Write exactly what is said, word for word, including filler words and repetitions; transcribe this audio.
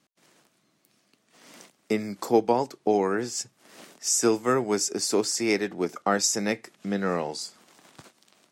In cobalt ores, silver was associated with arsenic minerals.